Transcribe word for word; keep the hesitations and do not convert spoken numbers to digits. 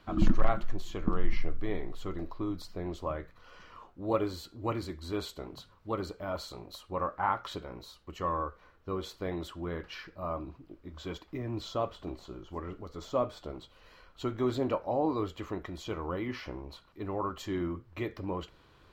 abstract consideration of being. So it includes things like what is what is existence, what is essence, what are accidents, which are those things which um, exist in substances, what is, what's a substance. So it goes into all of those different considerations in order to get the most